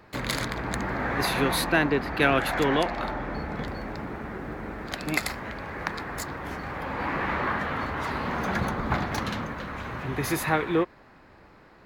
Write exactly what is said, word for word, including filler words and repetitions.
This is your standard garage door lock. Okay. And this is how it looks.